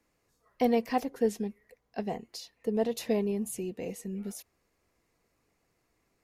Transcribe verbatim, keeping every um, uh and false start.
In a cataclysmic event, the Mediterranean Sea basin was